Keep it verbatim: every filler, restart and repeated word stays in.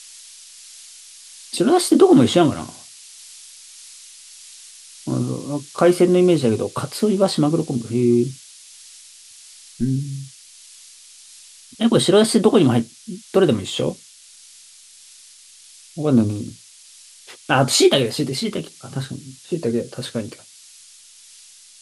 白だしってどこも一緒やんかな。海鮮のイメージだけど、カツオ、イワシ、マグロ、昆布。へえ。うん。え、これ白だしってどこにも入っ、どれでも一緒？わかんないね。あ、あと椎茸だ、椎茸、椎茸。あ、確かに。椎茸、確かに。